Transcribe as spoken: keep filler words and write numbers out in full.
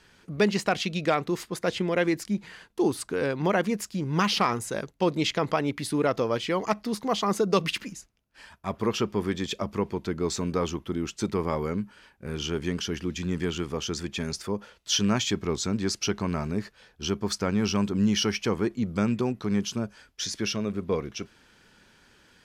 Będzie starcie gigantów w postaci Morawiecki-Tusk. Morawiecki ma szansę podnieść kampanię PiSu, uratować ją, a Tusk ma szansę dobić PiS. A proszę powiedzieć a propos tego sondażu, który już cytowałem, że większość ludzi nie wierzy w wasze zwycięstwo. trzynaście procent jest przekonanych, że powstanie rząd mniejszościowy i będą konieczne przyspieszone wybory. Czy